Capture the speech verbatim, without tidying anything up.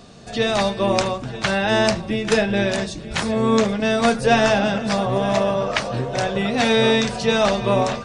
که آقا مهدی دلش خونه و تنها، ولی حیف که آقا